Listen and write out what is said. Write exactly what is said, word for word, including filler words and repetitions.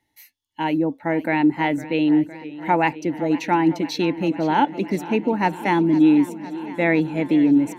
uh, your program has been proactively trying to cheer people up, because people have found the news very heavy in this